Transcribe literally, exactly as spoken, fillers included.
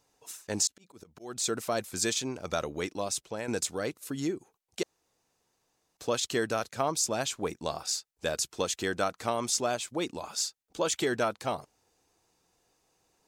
and speak with a board-certified physician about a weight loss plan that's right for you. Get plushcare.com slash weight loss. That's plushcare.com slash weight loss. plushcare dot com.